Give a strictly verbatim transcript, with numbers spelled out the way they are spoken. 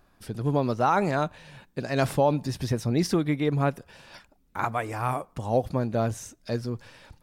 Das muss man mal sagen, ja, in einer Form, die es bis jetzt noch nicht so gegeben hat. Aber ja, braucht man das? Also